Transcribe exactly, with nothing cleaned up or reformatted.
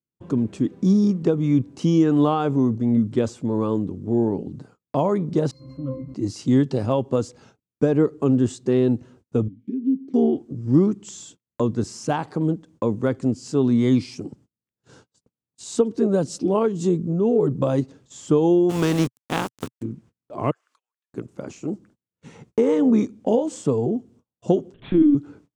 Welcome to E W T N Live, where we bring you guests from around the world. Our guest tonight is here to help us better understand the biblical roots of the sacrament of reconciliation, something that's largely ignored by so many Catholics who aren't going to confession. And we also hope to